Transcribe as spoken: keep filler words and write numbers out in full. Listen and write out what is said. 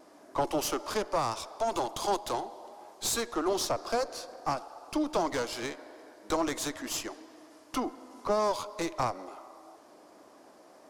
Quand on se prépare pendant trente ans, c'est que l'on s'apprête à tout engager dans l'exécution. Tout, corps et âme.